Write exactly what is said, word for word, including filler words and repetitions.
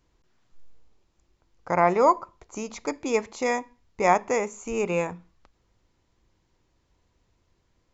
королек птичка певчая пятая серия